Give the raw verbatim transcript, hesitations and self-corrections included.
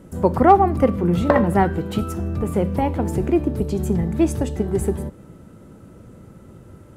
Pokrovom ter položila nazaj v pečico, da se je pekla v segreti pečici na dvesto štirideset